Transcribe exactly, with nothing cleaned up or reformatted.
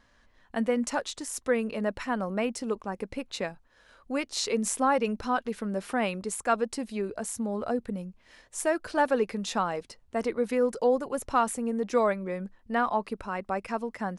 and then touched a spring in a panel made to look like a picture, which, in sliding partly from the frame, discovered to view a small opening, so cleverly contrived that it revealed all that was passing in the drawing-room now occupied by Cavalcanti.